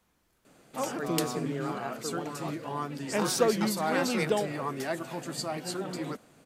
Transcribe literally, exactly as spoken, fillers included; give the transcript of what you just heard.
Certainty on the and so you really don't on the agriculture side, certainty with